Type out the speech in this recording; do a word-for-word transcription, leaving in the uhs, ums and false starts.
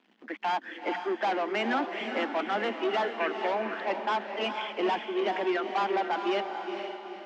que está escrutado menos, eh, por no decir Alcorcón, Getafe, en la subida que ha habido en Parla también.